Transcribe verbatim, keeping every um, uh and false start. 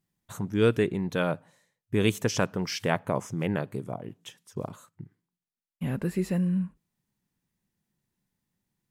machen würde, in der Berichterstattung stärker auf Männergewalt zu achten. Ja, das ist ein